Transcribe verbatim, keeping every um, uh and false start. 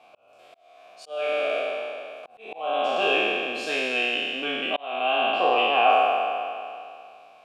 So I think what I need to do, you've seen the movie Iron Man, probably have.